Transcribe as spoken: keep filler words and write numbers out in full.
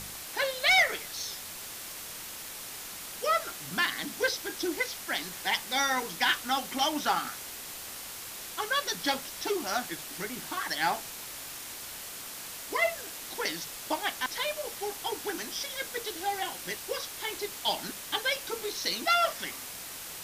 Hilarious! One man whispered to his friend, "That girl's got no clothes on." Another joked to her, "It's pretty hot out." When quizzed by a table full of women, she admitted her outfit was painted on and they could be seen laughing.